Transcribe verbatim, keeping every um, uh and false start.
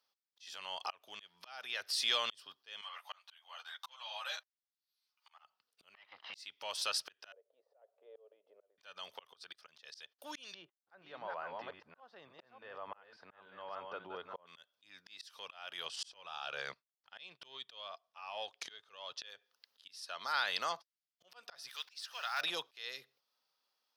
Ci sono alcune variazioni sul tema per quanto riguarda il colore, ma non è che ci si possa aspettare chissà che originalità da un qualcosa di francese. Quindi andiamo avanti. Cosa intendeva Max nel novantadue con il disco orario solare? A intuito, a, a occhio e croce, chissà mai, no? Un fantastico disco orario che